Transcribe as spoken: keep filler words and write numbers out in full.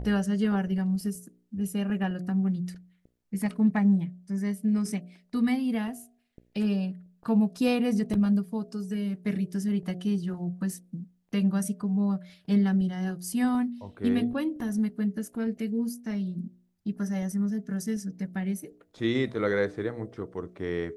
te vas a llevar, digamos, es, de ese regalo tan bonito, esa compañía. Entonces, no sé, tú me dirás eh, cómo quieres, yo te mando fotos de perritos ahorita que yo pues tengo así como en la mira de adopción Ok. y me cuentas, me cuentas cuál te gusta y, y pues ahí hacemos el proceso, ¿te parece? Sí, te lo agradecería mucho porque